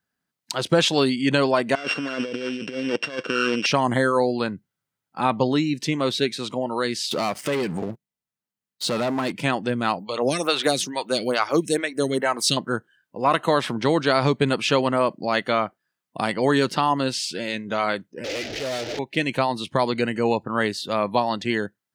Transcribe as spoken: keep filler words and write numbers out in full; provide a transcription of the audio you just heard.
Especially, you know, like guys from around that area, Daniel Tucker and Sean Harrell, and I believe Team oh six is going to race uh, Fayetteville. So that might count them out. But a lot of those guys from up that way, I hope they make their way down to Sumter. A lot of cars from Georgia, I hope, end up showing up, like uh, like Oreo Thomas and uh, uh, well, Kenny Collins is probably going to go up and race uh, volunteer.